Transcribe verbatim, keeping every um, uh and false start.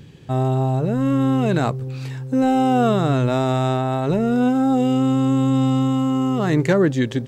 La, la, and up. La, la, la. I encourage you to